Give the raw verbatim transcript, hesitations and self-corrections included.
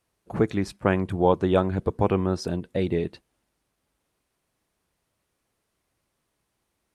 quickly sprang toward the young hippopotamus and ate it.